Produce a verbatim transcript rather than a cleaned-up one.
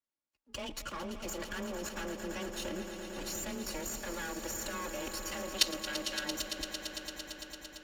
GateCon is an annual fan convention which centres around the Stargate television franchise.